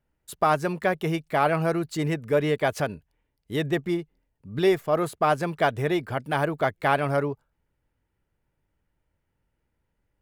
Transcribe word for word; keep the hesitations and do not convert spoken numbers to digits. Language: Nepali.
स्पाज्मका केही कारणहरू चिह्नित गरिएका छन्, यद्यपि ब्लेफरोस्पाज्मका धेरै घटनाहरूका कारणहरू